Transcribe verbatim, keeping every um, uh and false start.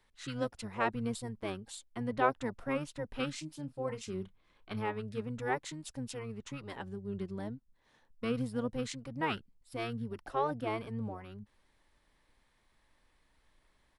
She looked her happiness and thanks, and the doctor praised her patience and fortitude, and having given directions concerning the treatment of the wounded limb, bade his little patient good night, saying he would call again in the morning.